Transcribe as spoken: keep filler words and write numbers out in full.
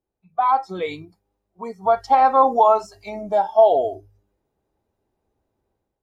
battling with whatever was in the hole.